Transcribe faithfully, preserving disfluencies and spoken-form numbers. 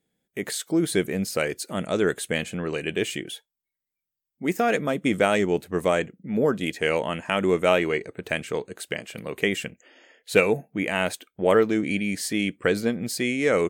exclusive insights on other expansion-related issues. We thought it might be valuable to provide more detail on how to evaluate a potential expansion location. So, we asked Waterloo E D C President and C E O